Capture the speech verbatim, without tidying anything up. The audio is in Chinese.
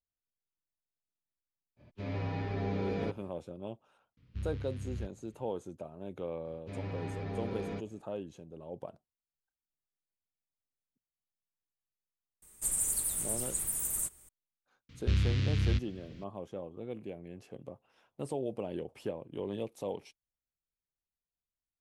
对，那个很好笑。然后在跟之前是 Toys 打那个中北神，中北神就是他以前的老板。然后呢，前前那前几年蛮好笑的，那个两年前吧，那时候我本来有票，有人要找我去，